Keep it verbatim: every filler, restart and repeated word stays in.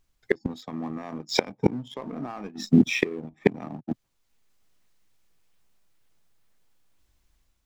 questão salmonela, etcétera, não sobra nada de sentir cheiro no final.